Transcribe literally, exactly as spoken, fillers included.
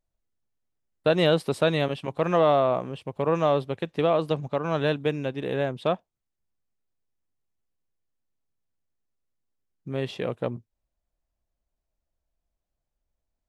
ثانية يا اسطى، ثانية، مش مكرونة بقى، مش مكرونة سباكيتي بقى، قصدك مكرونة اللي هي البنة دي، الأقلام، صح؟ ماشي، اه كمل.